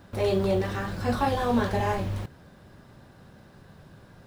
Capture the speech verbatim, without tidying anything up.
ใจเย็นๆนะคะค่อยๆเล่ามาก็ได้